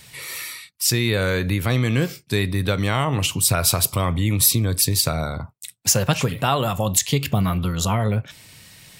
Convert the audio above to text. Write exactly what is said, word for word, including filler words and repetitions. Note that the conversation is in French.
Tu sais, euh, des vingt minutes, des, des demi-heures, moi, je trouve que ça, ça se prend bien aussi, là, tu sais, ça... Ça dépend de quoi il parle, là, avoir du kick pendant deux heures, là.